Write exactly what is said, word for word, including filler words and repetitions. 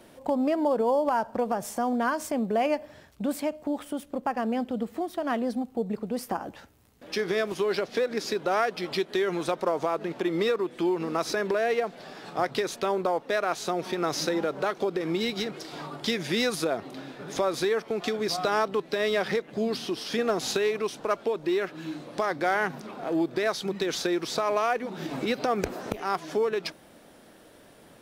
comemorou a aprovação na Assembleia dos recursos para o pagamento do funcionalismo público do Estado. Tivemos hoje a felicidade de termos aprovado em primeiro turno na Assembleia a questão da operação financeira da Codemig, que visa fazer com que o Estado tenha recursos financeiros para poder pagar o décimo terceiro salário e também a folha de